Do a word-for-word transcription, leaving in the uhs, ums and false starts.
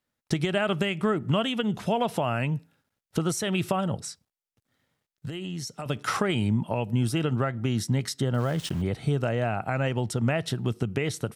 to get out of their group, not even qualifying for the semi-finals. These are the cream of New Zealand rugby's next generation, yet here they are, unable to match it with the best that